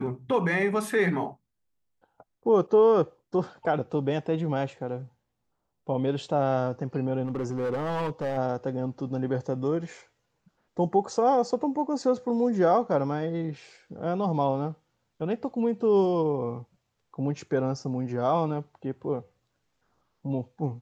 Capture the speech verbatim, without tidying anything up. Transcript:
Tô bem, e você, irmão? Pô, tô, tô, cara, tô bem até demais, cara. Palmeiras tá, tem primeiro aí no Brasileirão, tá, tá ganhando tudo na Libertadores. Tô um pouco só, só tô um pouco ansioso pro Mundial, cara, mas é normal, né? Eu nem tô com muito, com muita esperança no Mundial, né? Porque, pô, um, pô,